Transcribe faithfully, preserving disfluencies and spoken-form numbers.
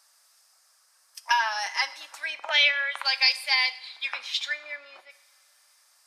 uh, M P three players, like I said, you can stream your music.